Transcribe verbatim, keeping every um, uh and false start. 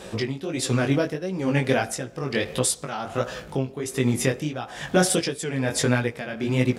I genitori sono arrivati ad Agnone grazie al progetto S P R A R. Con questa iniziativa l'Associazione Nazionale Carabinieri